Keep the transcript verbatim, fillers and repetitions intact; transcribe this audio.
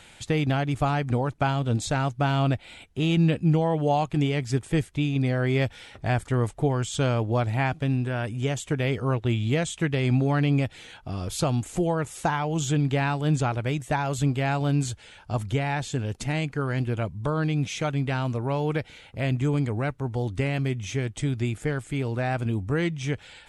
State ninety-five northbound and southbound in Norwalk in the exit fifteen area after, of course, uh, what happened uh, yesterday, early yesterday morning. Uh, some four thousand gallons out of eight thousand gallons of gas in a tanker ended up burning, shutting down the road and doing irreparable damage uh, to the Fairfield Avenue Bridge.